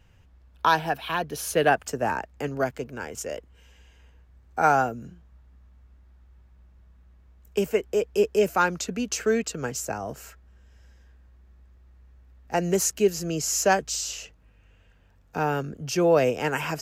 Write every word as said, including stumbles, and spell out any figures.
I have had to sit up to that and recognize it. Um, if it, it, if I'm to be true to myself, and this gives me such um, joy, and I have